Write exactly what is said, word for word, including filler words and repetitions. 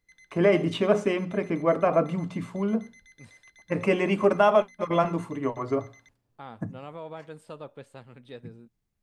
che lei diceva sempre che guardava Beautiful perché le ricordava l'Orlando Furioso. Ah, non avevo mai pensato a questa analogia.